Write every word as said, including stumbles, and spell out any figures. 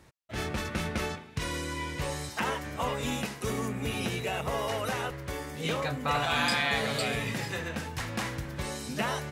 いい乾杯。